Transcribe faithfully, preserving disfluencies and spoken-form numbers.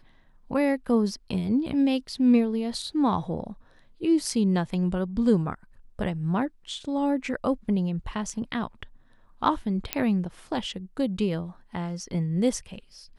Where it goes in, it makes merely a small hole. You see nothing but a blue mark, but a much larger opening in passing out, often tearing the flesh a good deal, as in this case.